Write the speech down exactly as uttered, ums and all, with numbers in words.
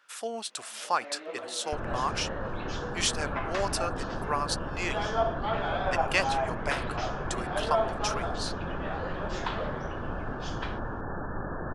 Forced to fight in a salt marsh, you should have water and grass near you, and get your back to a clump of trees.